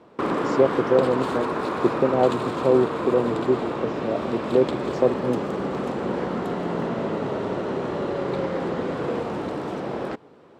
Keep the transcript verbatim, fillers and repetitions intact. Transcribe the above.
بالضبط كده، لإن أنت بتكون قاعد متشوّق كده ومشدود بس بتلاقي اتصال تاني.